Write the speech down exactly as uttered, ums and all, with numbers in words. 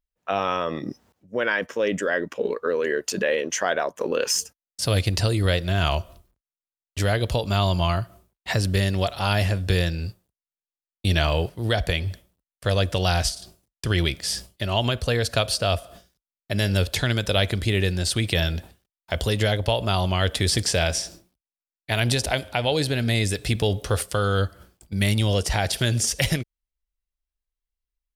um, when I played Dragapult earlier today and tried out the list. So I can tell you right now, Dragapult Malamar has been what I have been, you know, repping for like the last three weeks in all my Players Cup stuff. And then the tournament that I competed in this weekend, I played Dragapult Malamar to success. And I'm just, I'm, I've always been amazed that people prefer manual attachments and